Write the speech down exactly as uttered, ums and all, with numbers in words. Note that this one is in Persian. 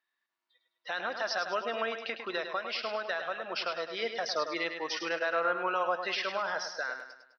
تنها تصور نمایید که کودکان شما در حال مشاهده تصاویر پرشور قرار ملاقات شما هستند.